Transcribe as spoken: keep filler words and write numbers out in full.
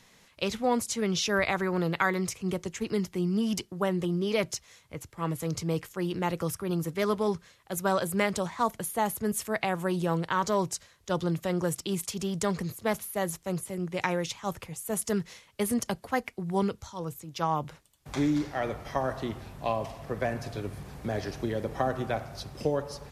It wants to ensure everyone in Ireland can get the treatment they need when they need it. It's promising to make free medical screenings available, as well as mental health assessments for every young adult. Dublin Finglas East T D Duncan Smith says fixing the Irish healthcare system isn't a quick one-policy job. We are the party of preventative measures. We are the party that supports